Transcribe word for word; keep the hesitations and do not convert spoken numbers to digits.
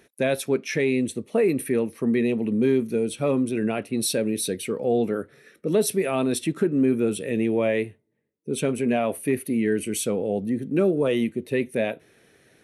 That's what changed the playing field from being able to move those homes that are nineteen seventy-six or older. But let's be honest, you couldn't move those anyway. Those homes are now fifty years or so old. You could, no way you could take that